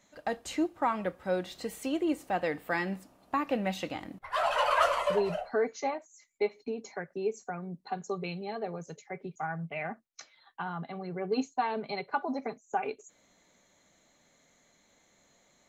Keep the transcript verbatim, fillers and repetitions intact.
A two-pronged approach to see these feathered friends back in Michigan. We purchased fifty turkeys from Pennsylvania. There was a turkey farm there. Um, and we released them in a couple different sites.